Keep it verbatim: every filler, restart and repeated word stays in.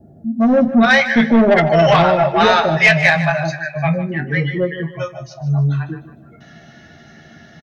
ไม่ไม่คือกูอ่ะกูอ่ะแบบว่าเรียกแกมาแล้วใช่ไหมแบบว่าอยากได้ยืมเพิ่มอีกสองสามพัน